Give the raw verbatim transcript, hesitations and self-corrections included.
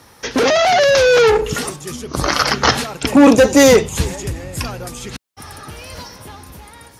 Kurde ty!